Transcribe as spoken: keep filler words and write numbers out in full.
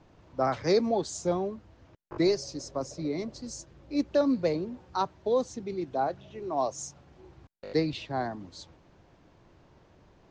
da remoção destes pacientes e também a possibilidade de nós deixarmos